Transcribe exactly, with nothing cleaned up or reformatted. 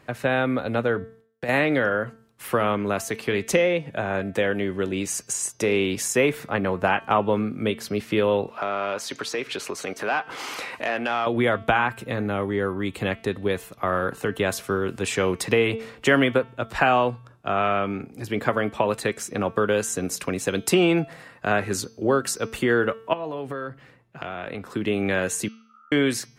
F M, another banger from La Sécurité, uh, their new release, Stay Safe. I know that album makes me feel uh, super safe just listening to that. And uh, we are back, and uh, we are reconnected with our third guest for the show today. Jeremy Appel um, has been covering politics in Alberta since twenty seventeen. Uh, his works appeared all over, uh, including uh, C B C News,